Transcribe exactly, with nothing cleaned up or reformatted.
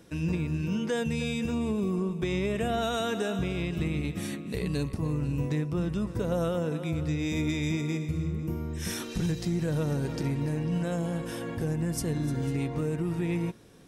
ನಿಂದ ನೀನು ಬೇರಾದ ಮೇಲೆ ನೆನಪೊಂದೆ ಬದುಕಾಗಿದೆ ಪ್ರತಿ ರಾತ್ರಿ ನನ್ನ ಕನಸಲ್ಲಿ ಬರುವೆ